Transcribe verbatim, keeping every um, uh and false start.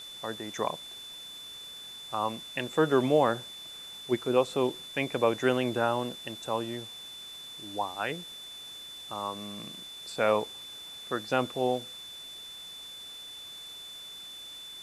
are they dropped? Um, and furthermore, we could also think about drilling down and tell you why. Um, so, for example,